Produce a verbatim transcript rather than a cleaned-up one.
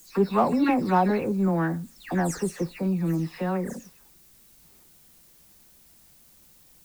with what we might rather ignore in our persistent human failures.